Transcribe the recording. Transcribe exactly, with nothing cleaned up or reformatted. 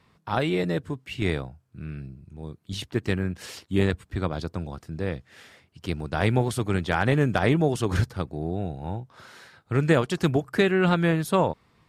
아이엔에프피예요. 음, 뭐 이십 대 때는 이엔에프피가 맞았던 것 같은데 이게 뭐 나이 먹어서 그런지 아내는 나이 먹어서 그렇다고. 어? 그런데 어쨌든 목회를 하면서